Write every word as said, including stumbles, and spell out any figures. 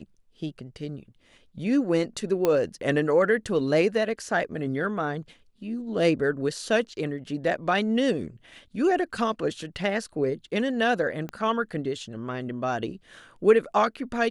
he continued. You went to the woods, and in order to allay that excitement in your mind, you labored with such energy that by noon you had accomplished a task which, in another and calmer condition of mind and body, would have occupied